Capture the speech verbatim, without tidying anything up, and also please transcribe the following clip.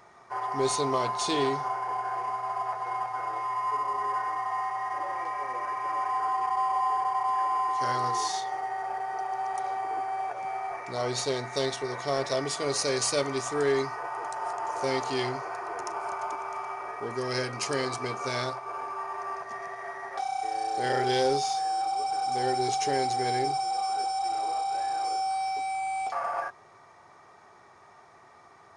Missing my T. Okay, let's... Now he's saying thanks for the contact. I'm just going to say seventy-three. Thank you. We'll go ahead and transmit that. There it is. There it is transmitting.